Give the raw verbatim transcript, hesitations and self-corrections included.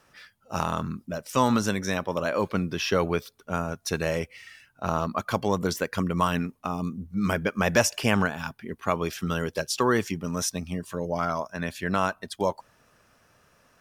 Um, that film is an example that I opened the show with uh, today. Um, a couple others that come to mind. Um, my my best camera app. You're probably familiar with that story if you've been listening here for a while, and if you're not, it's Welcome.